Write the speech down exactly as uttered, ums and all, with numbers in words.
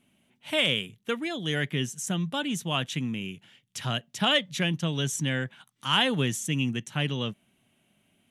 Hey, the real lyric is, somebody's watching me. Tut, tut, gentle listener. I was singing the title of